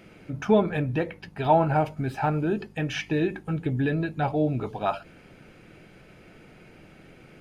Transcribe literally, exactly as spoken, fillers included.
Turm entdeckt, grauenhaft misshandelt, entstellt und geblendet nach Rom gebracht.